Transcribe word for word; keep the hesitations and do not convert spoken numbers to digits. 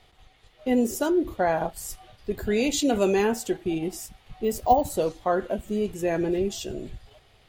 In some crafts, the creation of a masterpiece is also part of the examination.